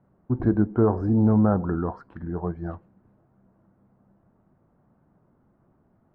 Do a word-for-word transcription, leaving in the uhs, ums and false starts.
Tout est de peurs innommables lorsqu'il lui revient.